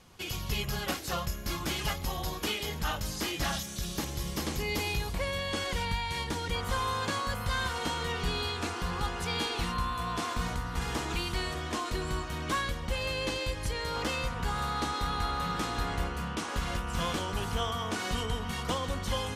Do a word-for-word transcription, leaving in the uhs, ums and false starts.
힘을 합쳐 우리가 통일합시다. 그래요 그래 우리 서로 싸울 이유 없지요. 우리는 모두 한 핏줄인 것. 서로는 현무 검은 총